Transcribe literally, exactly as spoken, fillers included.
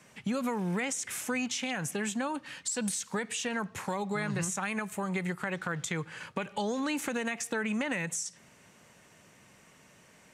You have a risk-free chance. There's no subscription or program mm-hmm. to sign up for and give your credit card to, but only for the next thirty minutes,